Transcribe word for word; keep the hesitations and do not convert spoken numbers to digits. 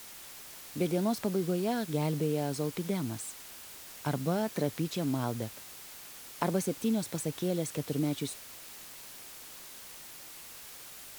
Bet dienos pabaigoje gelbėja zolpidemas, arba trapyčia Malbek, arba septynios pasakėlės keturmečius